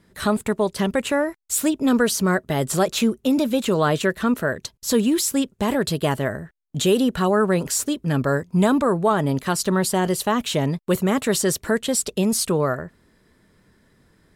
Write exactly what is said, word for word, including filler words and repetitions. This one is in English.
Comfortable temperature? Sleep Number Smart Beds let you individualize your comfort so you sleep better together. J D Power ranks Sleep Number number one in customer satisfaction with mattresses purchased in-store.